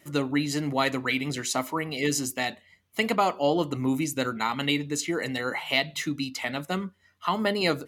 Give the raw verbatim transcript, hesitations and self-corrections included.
the reason why the ratings are suffering is, is that think about all of the movies that are nominated this year, and there had to be ten of them. How many of